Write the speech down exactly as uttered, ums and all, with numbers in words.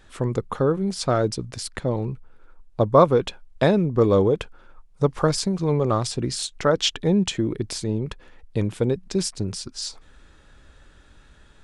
from the curving sides of this cone. Above it and below it, the pressing luminosity stretched into, it seemed, infinite distances.